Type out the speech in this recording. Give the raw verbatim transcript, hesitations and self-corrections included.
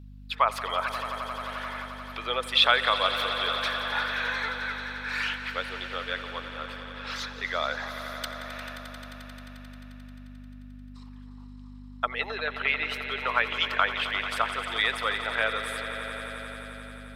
Spaß gemacht. Besonders die Schalker waren verwirrt. Ich weiß noch nicht mal, wer gewonnen hat. Egal. Am Ende der Predigt wird noch ein Lied eingespielt. Ich sage das nur jetzt, weil ich nachher das